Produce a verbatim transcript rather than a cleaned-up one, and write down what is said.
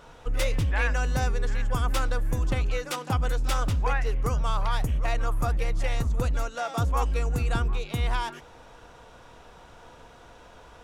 Ain't no love in the streets where I'm from, the food chain is on top of the slum. Bitches broke my heart, had no fucking chance with no love. I'm smoking weed, I'm getting high.